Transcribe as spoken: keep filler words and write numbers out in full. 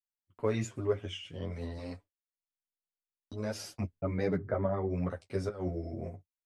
الكويس والوحش يعني. في ناس مهتمية بالجامعة ومركزة